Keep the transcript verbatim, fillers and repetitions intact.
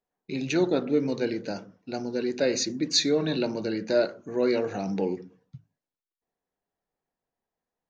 Il gioco ha due modalità: la modalità esibizione e la modalità Royal Rumble.